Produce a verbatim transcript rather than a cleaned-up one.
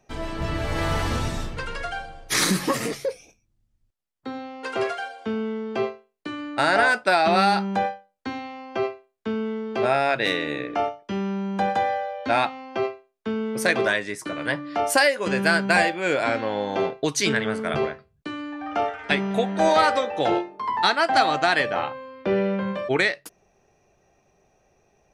あなたは誰だ。最後大事ですからね。最後で だ, だいぶ、あのー、オチになりますから、これ。はい、ここはどこ？あなたは誰だ？俺？